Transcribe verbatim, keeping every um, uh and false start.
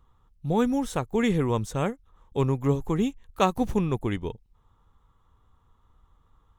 মই মোৰ চাকৰি হেৰুৱাম ছাৰ। অনুগ্ৰহ কৰি কাকো ফোন নকৰিব